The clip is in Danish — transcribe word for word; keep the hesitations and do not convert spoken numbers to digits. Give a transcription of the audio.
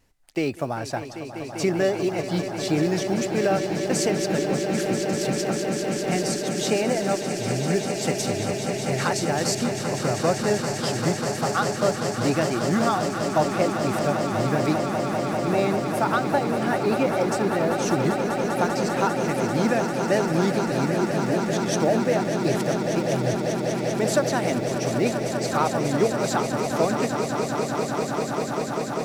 Det er ikke for meget sagt. Til med en af de sjældne skuespillere, der selv skriver de fleste tekster. Hans speciale er nok julesatire. Han har sit eget skib og gør godt med, solidt forankret, ligger det i Nyhavn, opkaldt efter Liva V. Men forankringen har ikke altid været solid. Faktisk har Café Liva været ude i det ene økonomiske stormvejr efter det andet. Men så tager han på turné, skraber millioner sammen i fonde.